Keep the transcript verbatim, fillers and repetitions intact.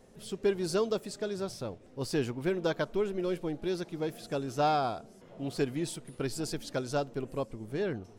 Supervisão da fiscalização. Ou seja, o governo dá quatorze milhões para uma empresa que vai fiscalizar um serviço que precisa ser fiscalizado pelo próprio governo.